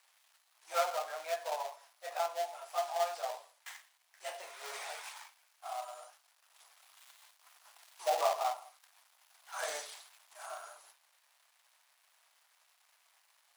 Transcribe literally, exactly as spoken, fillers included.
樣咁樣嘅一個一間屋啊，分開就一定會係啊冇辦法係啊